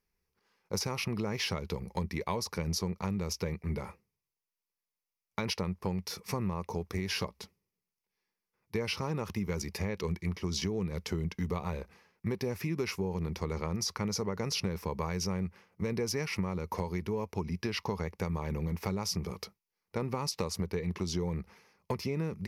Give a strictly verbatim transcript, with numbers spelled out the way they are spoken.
Es herrschen Gleichschaltung und die Ausgrenzung Andersdenkender. Ein Standpunkt von Marco P. Schott. Der Schrei nach Diversität und Inklusion ertönt überall. Mit der vielbeschworenen Toleranz kann es aber ganz schnell vorbei sein, wenn der sehr schmale Korridor politisch korrekter Meinungen verlassen wird. Dann war's das mit der Inklusion. Und jene,